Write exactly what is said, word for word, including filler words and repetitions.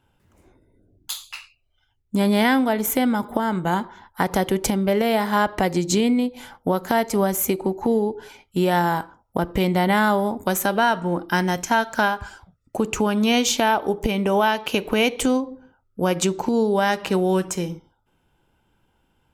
Nyanya yangu alisema kwamba atatutembelea hapa jijini wakati wa sikukuu ya wapendanao kwa sababu anataka kutuonyesha upendo wake kwetu wajukuu wake wote.